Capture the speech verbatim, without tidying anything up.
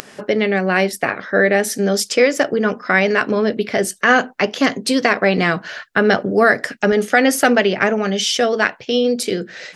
happen in our lives that hurt us, and those tears that we don't cry in that moment because uh, I can't do that right now. I'm at work. I'm in front of somebody I don't want to show that pain to.